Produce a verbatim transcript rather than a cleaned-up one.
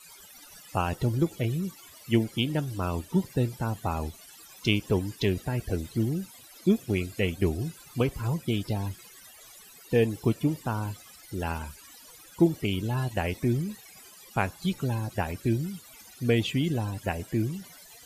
Và trong lúc ấy, dùng chỉ năm màu vuốt tên ta vào, trì tụng trừ tai thần chúa, ước nguyện đầy đủ mới tháo dây ra. Tên của chúng ta là Cung Tỳ La Đại Tướng, Phạt Chiết La Đại Tướng, Mê Súy La Đại Tướng,